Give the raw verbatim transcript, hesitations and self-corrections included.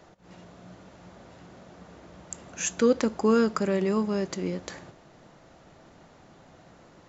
что такое королевой ответ